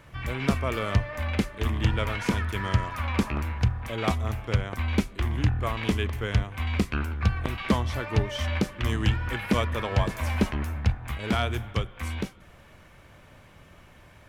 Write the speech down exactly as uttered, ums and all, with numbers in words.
Elle n'a pas l'heure, et lit la vingt-cinquième heure. Elle a un père, élu parmi les pères. Elle penche à gauche, mais oui, et vote à droite. Elle a des bottes.